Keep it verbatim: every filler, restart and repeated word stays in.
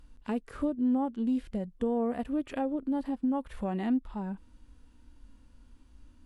I could not leave that door at which I would not have knocked for an empire.